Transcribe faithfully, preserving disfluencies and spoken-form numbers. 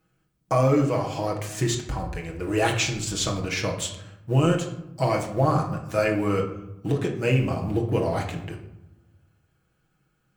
over-hyped fist pumping, and the reactions to some of the shots weren't, I've won. They were, look at me, mum, look what I can do.